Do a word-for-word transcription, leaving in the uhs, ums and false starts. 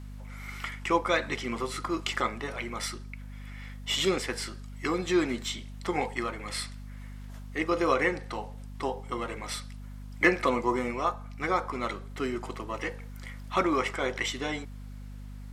教会歴に基づく期間であります。四旬節よんじゅうにちとも言われます。英語ではレントと呼ばれます。レントの語源は長くなるという言葉で、春を控えて次第に